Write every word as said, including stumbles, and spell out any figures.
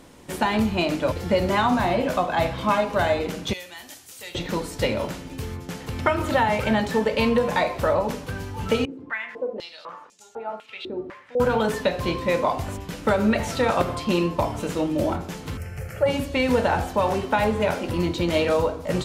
Same handle. They're now made of a high-grade German surgical steel. From today and until the end of April, these brands of needles will be on special four dollars fifty per box for a mixture of ten boxes or more. Please bear with us while we phase out the energy needle in